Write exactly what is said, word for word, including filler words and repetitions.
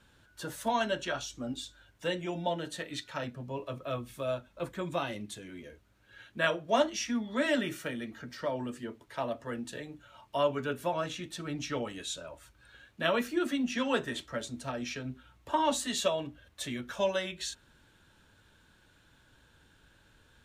to fine adjustments than your monitor is capable of, of, uh, of conveying to you. Now, once you really feel in control of your colour printing, I would advise you to enjoy yourself. Now, if you've enjoyed this presentation, pass this on to your colleagues.